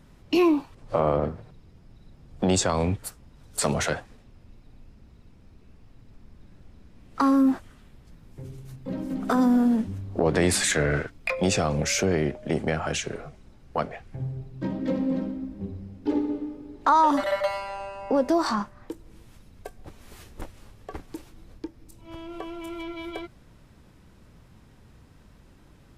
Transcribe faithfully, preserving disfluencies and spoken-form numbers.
呃，你想怎么睡？嗯，嗯。我的意思是，你想睡里面还是外面？哦，我都好。